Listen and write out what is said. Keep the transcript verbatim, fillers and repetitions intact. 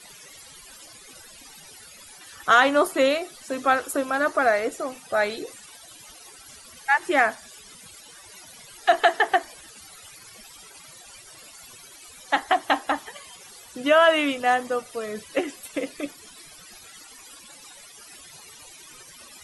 Ay, no sé, soy, pa- soy mala para eso. País. Francia. Yo adivinando, pues, este.